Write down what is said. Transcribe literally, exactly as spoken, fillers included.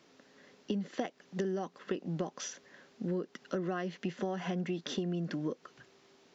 In fact, the log brake box would arrive before Henry came in to work.